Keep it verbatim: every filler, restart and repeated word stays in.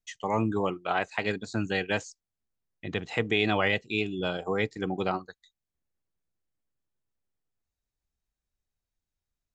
شطرنج ولا عايز حاجه مثلا زي الرسم؟ انت بتحب ايه؟ نوعيات ايه الهوايات اللي موجوده عندك؟